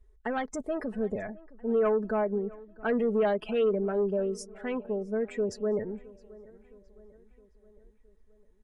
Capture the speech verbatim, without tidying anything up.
I like to think of her there, in the old garden, under the arcade among those tranquil, virtuous women.